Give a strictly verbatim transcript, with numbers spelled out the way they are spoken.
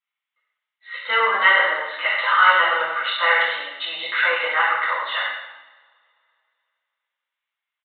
Still, the Netherlands kept a high level of prosperity due to trade and agriculture.